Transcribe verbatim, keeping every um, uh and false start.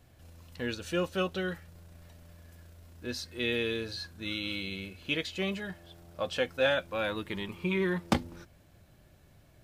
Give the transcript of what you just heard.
Here's the fuel filter. This is the heat exchanger. I'll check that by looking in here.